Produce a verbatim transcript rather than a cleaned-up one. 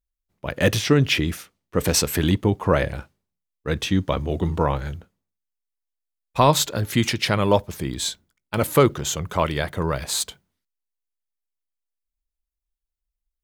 by Editor-in-Chief Professor Filippo Crea. Read to you by Morgan Bryan. Past and future channelopathies and a focus on cardiac arrest.